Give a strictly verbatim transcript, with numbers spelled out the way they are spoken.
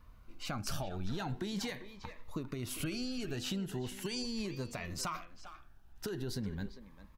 像草一样卑贱，会被随意的清除，随意的斩杀。这就是你们